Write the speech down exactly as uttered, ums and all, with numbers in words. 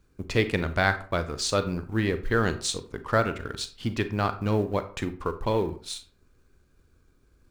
Taken aback by the sudden reappearance of the creditors, he did not know what to propose.